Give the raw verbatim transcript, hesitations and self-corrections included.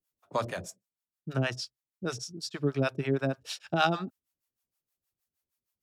podcast. Nice. That's super glad to hear that. Um,